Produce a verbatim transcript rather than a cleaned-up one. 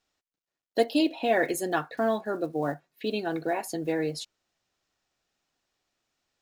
The Cape hare is a nocturnal herbivore, feeding on grass and various shrubs.